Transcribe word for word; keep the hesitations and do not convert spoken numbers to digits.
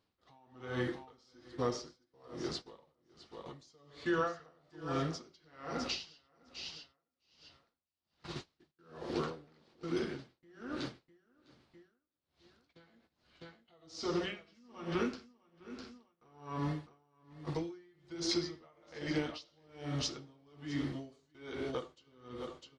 accommodate a six by six body as well. As well. Um, so here I have the lens attached. Figure out where I want to put it in here, here, here, here. Okay, okay. I have a seventy-two hundred. Um, I believe this is about an eight inch lens, and the Libby will fit up to, up to